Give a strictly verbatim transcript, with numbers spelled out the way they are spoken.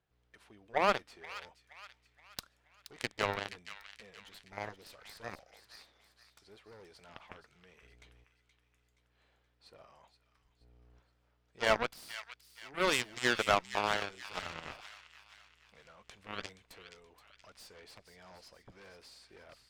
if we wanted to, we could go in and, and just model this ourselves, because this really is not hard to make. So, yeah, what's really weird about Maya is, uh, you know, converting to, let's say, something else like this. Yeah,